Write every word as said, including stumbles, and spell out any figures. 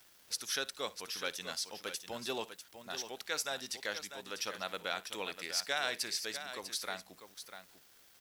Tu všetko, počúvajte nás opäť v pondelok. Náš podcast nájdete každý podvečer na webe Aktuality bodka es ká aj cez facebookovú stránku.